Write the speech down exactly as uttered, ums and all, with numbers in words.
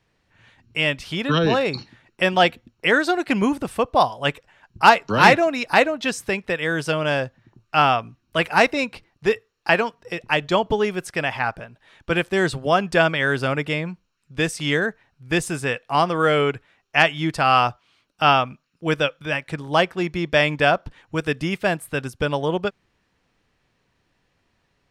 and he didn't right. play. And like Arizona can move the football. Like I, right. I don't, I don't just think that Arizona, um, like I think that I don't, I don't believe it's going to happen. But if there's one dumb Arizona game this year, this is it. On the road at Utah, um, with a that could likely be banged up, with a defense that has been a little bit